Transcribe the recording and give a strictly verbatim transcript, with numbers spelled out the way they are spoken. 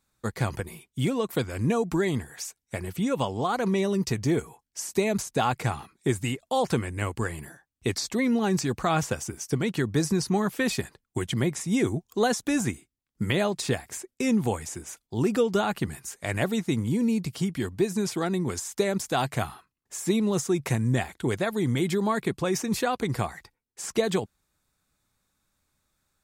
or company, you look for the no-brainers. And if you have a lot of mailing to do, Stamps dot com is the ultimate no-brainer. It streamlines your processes to make your business more efficient, which makes you less busy. Mail checks, invoices, legal documents, and everything you need to keep your business running with Stamps dot com. Seamlessly connect with every major marketplace and shopping cart. Schedule